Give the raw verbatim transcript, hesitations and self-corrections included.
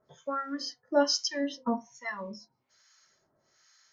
Forms clusters of cells.